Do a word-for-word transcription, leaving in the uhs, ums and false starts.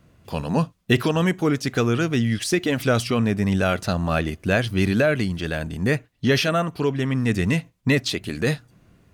Konumu, ekonomi politikaları ve yüksek enflasyon nedeniyle artan maliyetler verilerle incelendiğinde yaşanan problemin nedeni net şekilde